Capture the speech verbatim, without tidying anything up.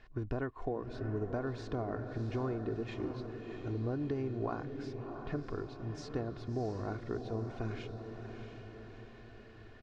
with better course and with a better star conjoined it issues, and the mundane wax tempers and stamps more after its own fashion.